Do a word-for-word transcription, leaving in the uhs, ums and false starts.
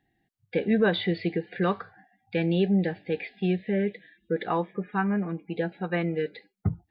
Der überschüssige Pflock, der neben das Textil fällt, wird aufgefangen und wieder verwendet.